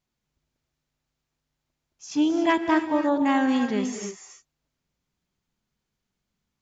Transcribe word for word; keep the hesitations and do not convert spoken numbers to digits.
新型コロナウイルス